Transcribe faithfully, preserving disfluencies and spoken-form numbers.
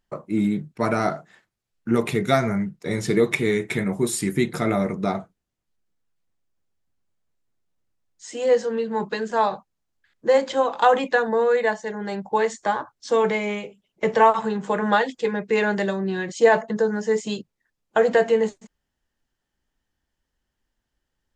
y para lo que ganan, en serio que, que no justifica la verdad. Sí, eso mismo pensaba. De hecho, ahorita me voy a ir a hacer una encuesta sobre el trabajo informal que me pidieron de la universidad. Entonces, no sé si ahorita tienes